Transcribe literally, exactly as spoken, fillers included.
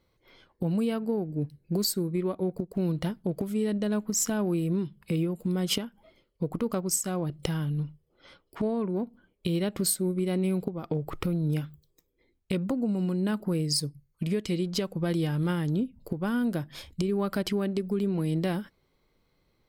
Omuyaga ogwo gusuubirwa okukunta okuviira ddala ku ssaawa emu ey'okumakya okutuuka ku ssaawa ttaano. Ku olwo era tusuubira n'enkuba okutonnya. Ebbugumu mu nnaku ezo lyo terijja kuba ly'amaanyi kubanga liri wakati wa diguli mwenda